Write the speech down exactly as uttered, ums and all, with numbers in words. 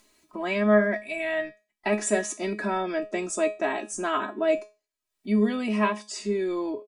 glamour and excess income and things like that. It's not. Like, you really have to